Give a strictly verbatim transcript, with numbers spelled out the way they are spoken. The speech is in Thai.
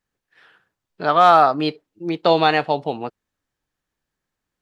แล้วก็มี มีโตมาเนี่ย พอผม